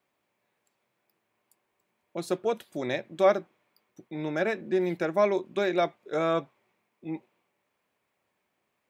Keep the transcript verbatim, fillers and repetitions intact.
o să pot pune doar numere din intervalul doi la uh,